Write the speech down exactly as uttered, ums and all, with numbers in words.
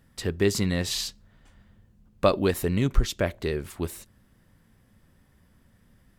to busyness, but with a new perspective, with